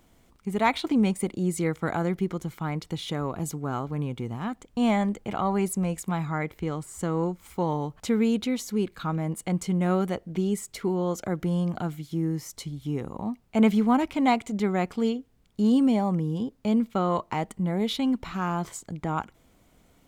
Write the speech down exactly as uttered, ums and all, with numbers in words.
because it actually makes it easier for other people to find the show as well when you do that. And it always makes my heart feel so full to read your sweet comments and to know that these tools are being of use to you. And if you want to connect directly, email me info at nourishing paths dot com.